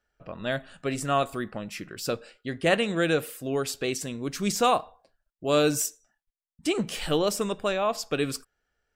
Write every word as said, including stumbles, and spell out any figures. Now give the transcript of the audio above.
on there, but he's not a three-point shooter. So you're getting rid of floor spacing, which we saw was didn't kill us in the playoffs, but it was